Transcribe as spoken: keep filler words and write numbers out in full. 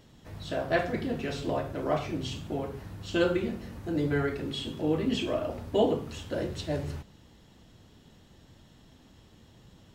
South Africa, just like the Russians support Serbia and the Americans support Israel. All the states have